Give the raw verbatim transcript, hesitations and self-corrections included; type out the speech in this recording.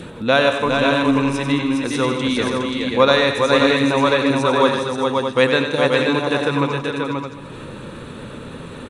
لا يخرج من المنزل الزوجية ولا يتزين ولا يتزوج، فإذا انتهت المدة